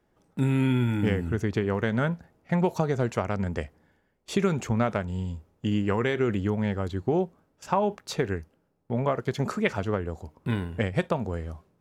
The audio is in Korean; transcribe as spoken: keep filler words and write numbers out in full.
음. 예, 그래서 이제 열애는 행복하게 살 줄 알았는데 실은 조나단이 이 열애를 이용해 가지고 사업체를 뭔가 이렇게 좀 크게 가져가려고 음. 예, 했던 거예요.